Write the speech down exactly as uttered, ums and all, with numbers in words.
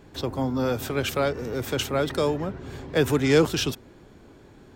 Zo kan uh, vers, fruit, uh, vers fruit komen. En voor de jeugd is het